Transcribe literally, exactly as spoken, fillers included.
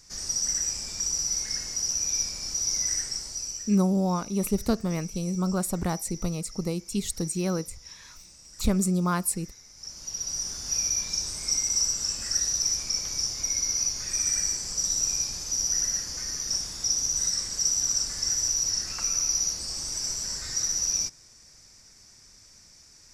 Но если в тот момент я не смогла собраться и понять, куда идти, что делать, чем заниматься,